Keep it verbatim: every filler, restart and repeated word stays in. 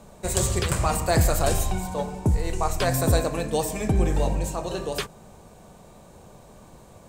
এক্সারসাইজখিনি পাঁচটা এক্সারসাইজ। তো এই পাঁচটা এক্সারসাইজ আপুনি দহ মিনিট কৰিব। আপুনি চাব যে দহ